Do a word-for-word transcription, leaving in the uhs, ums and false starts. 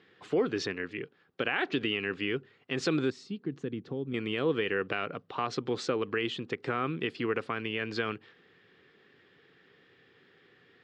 for this interview. But after the interview, and some of the secrets that he told me in the elevator about a possible celebration to come if you were to find the end zone,